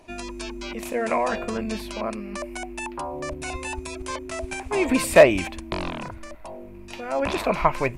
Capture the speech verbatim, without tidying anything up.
Is there an oracle in this one? How many have we saved? Well, we're just on halfway